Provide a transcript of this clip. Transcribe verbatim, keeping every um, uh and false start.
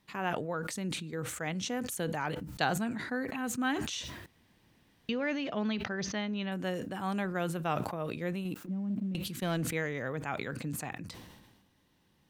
how that works into your friendship so that it doesn't hurt as much. You are the only person, you know, the, the Eleanor Roosevelt quote, you're the, no one can make you feel inferior without your consent.